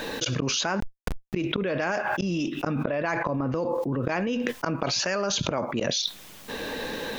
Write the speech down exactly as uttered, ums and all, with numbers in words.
desbrossada triturarà i emprarà com adob orgànic en parcel·les pròpies.